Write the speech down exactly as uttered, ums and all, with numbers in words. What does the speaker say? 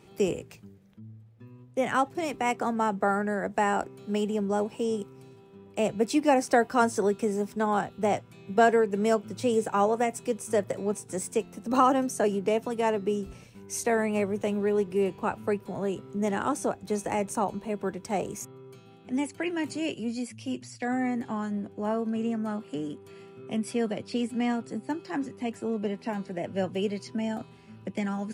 thick. Then I'll put it back on my burner about medium-low heat. And, but you got to stir constantly, because if not, that butter, the milk, the cheese, all of that's good stuff that wants to stick to the bottom. So you definitely got to be stirring everything really good quite frequently. And then I also just add salt and pepper to taste. And that's pretty much it. You just keep stirring on low, medium, low heat until that cheese melts. And sometimes it takes a little bit of time for that Velveeta to melt. But then all of a